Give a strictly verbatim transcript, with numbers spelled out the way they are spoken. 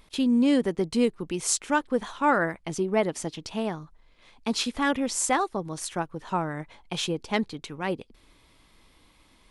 She knew that the Duke would be struck with horror as he read of such a tale, and she found herself almost struck with horror as she attempted to write it.